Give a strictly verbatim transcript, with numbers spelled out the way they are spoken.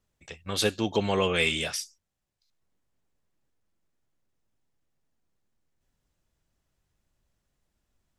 No sé tú cómo lo veías.